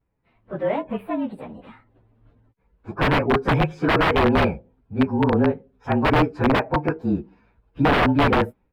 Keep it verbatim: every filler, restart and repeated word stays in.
보도에 백상일 기자입니다. 북한의 오차 핵실험에 대응해 미국은 오늘 장거리 전략 폭격기 비 원 비를